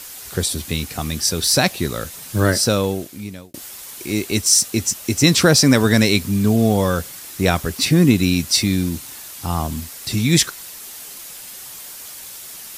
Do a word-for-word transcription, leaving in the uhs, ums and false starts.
Christmas becoming so secular. Right. So, you know, it, it's it's it's interesting that we're going to ignore the opportunity to um, to use